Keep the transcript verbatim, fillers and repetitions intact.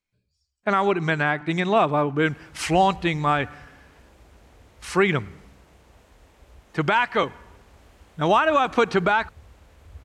And I would have been acting in love. I would have been flaunting my freedom. Tobacco. Now, why do I put tobacco?